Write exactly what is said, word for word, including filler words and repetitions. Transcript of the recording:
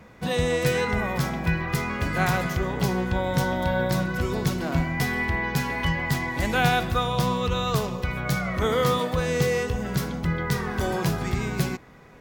Day long, and I drove on through the night, and I thought of her.